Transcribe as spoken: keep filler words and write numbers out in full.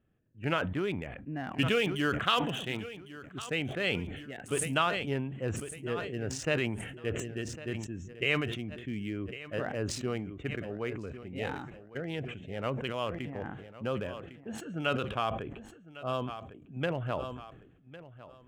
You're not doing that. No. You're doing. You're accomplishing the same thing, yes. but not in as uh, in a setting that's that's, that's as damaging to you as, as doing typical weightlifting. Yeah. yeah. Very interesting. And I don't think a lot of people yeah. know that. This is another topic. Um, mental health. Mental health.